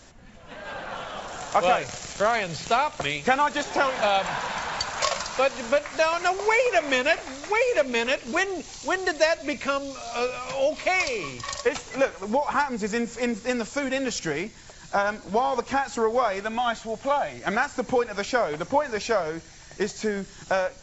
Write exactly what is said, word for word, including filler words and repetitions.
Okay. Well, try and stop me. Can I just tell you... Um, but, but, no, no, wait a minute. Wait a minute. When, when did that become uh, okay? It's, look, what happens is in, in, in the food industry, um, while the cats are away, the mice will play. And that's the point of the show. The point of the show is to... Uh,